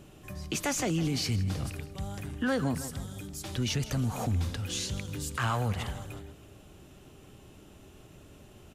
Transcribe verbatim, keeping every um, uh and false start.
Estás ahí leyendo. Luego, tú y yo estamos juntos. Ahora.